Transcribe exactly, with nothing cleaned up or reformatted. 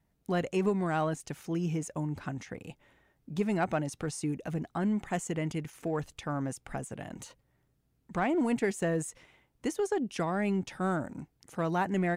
led Evo Morales to flee his own country, giving up on his pursuit of an unprecedented fourth term as president. Brian Winter says this was a jarring turn for a Latin American